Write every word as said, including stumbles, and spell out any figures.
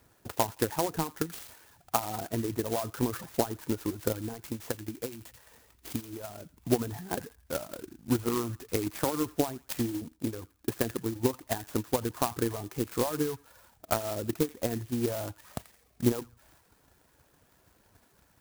Foster helicopters, uh, and they did a lot of commercial flights, and this was uh, nineteen seventy-eight. The uh, woman had uh, reserved a charter flight to, you know, essentially look at some flooded property around Cape Girardeau, uh, the Cape, and he, uh, you know,